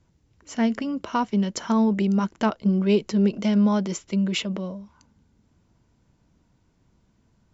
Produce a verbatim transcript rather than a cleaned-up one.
cycling paths in the Town will be marked out in red to make them more distinguishable